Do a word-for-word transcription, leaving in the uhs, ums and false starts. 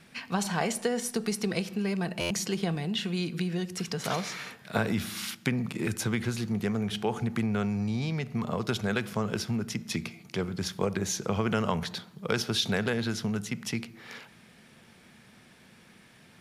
Was heißt es, du bist im echten Leben ein ängstlicher Mensch? Wie, wie wirkt sich das aus? Äh, ich bin, jetzt habe ich kürzlich mit jemandem gesprochen, ich bin noch nie mit dem Auto schneller gefahren als hundertsiebzig. Ich glaube, das war das, da habe ich dann Angst. Alles, was schneller ist als hundertsiebzig,